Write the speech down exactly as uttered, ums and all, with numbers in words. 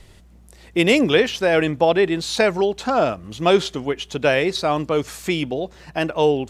In English, they're embodied in several terms, most of which today sound both feeble and old